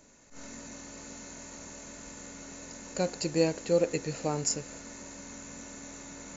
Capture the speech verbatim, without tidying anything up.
как тебе актер епифанцев